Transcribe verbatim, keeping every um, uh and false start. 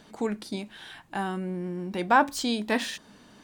kulki um, tej babci. Też